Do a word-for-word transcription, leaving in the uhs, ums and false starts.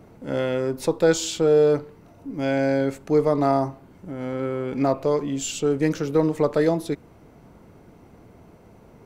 co też wpływa na, na to, iż większość dronów latających